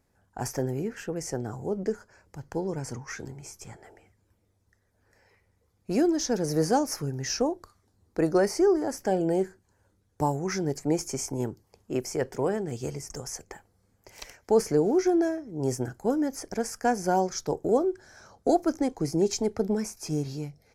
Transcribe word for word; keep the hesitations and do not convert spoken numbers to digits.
остановившегося на отдых под полуразрушенными стенами. Юноша развязал свой мешок, пригласил и остальных поужинать вместе с ним, и все трое наелись досыта. После ужина незнакомец рассказал, что он опытный кузнечный подмастерье